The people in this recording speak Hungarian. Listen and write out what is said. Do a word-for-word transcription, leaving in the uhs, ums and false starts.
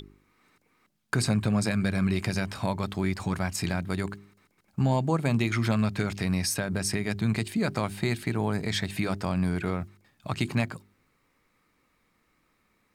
Köszöntöm az Emberemlékezet hallgatóit, Horváth Szilárd vagyok. Ma a Borvendék Zsuzsanna történésszel beszélgetünk egy fiatal férfiról és egy fiatal nőről, akiknek